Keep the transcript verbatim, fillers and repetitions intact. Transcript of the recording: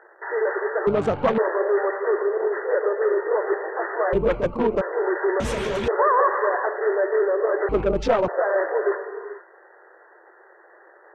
Это круто. Только начало.